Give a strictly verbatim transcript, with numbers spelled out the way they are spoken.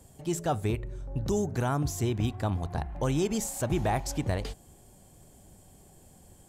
कि इसका वेट दो ग्राम से भी कम होता है और ये भी सभी बैट्स की तरह